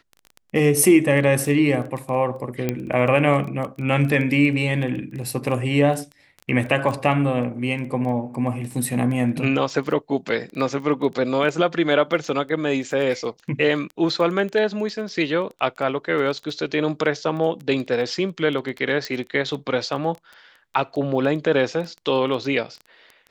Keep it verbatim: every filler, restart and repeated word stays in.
Eh, sí, te agradecería, por favor, porque la verdad no, no, no entendí bien el- los otros días y me está costando bien cómo, cómo es el funcionamiento. No se preocupe, no se preocupe, no es la primera persona que me dice eso. Em, usualmente es muy sencillo. Acá lo que veo es que usted tiene un préstamo de interés simple, lo que quiere decir que su préstamo acumula intereses todos los días.